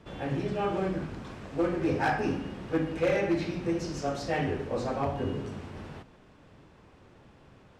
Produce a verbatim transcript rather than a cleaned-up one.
And he is not going to, going to be happy with care which he thinks is substandard or suboptimal.